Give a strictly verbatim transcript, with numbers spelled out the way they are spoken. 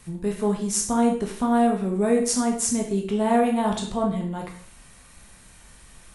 before he spied the fire of a roadside smithy glaring out upon him like